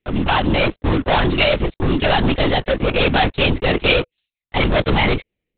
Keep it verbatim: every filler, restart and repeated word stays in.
अभी बाद में स्कूल पहुंच गए, फिर स्कूल के बाद निकल जाते थे, एक बार चेंज करके अरे वो तो मैरिज